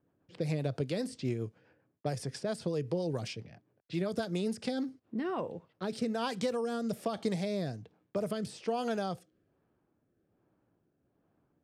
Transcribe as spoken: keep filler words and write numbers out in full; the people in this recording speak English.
the hand up against you by successfully bull rushing it. Do you know what that means, Kim? No. I cannot get around the fucking hand, but if I'm strong enough,